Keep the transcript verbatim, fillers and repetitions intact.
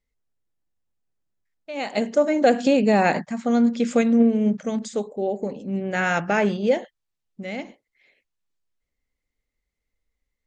É, eu tô vendo aqui, Gá, tá falando que foi num pronto-socorro na Bahia, né?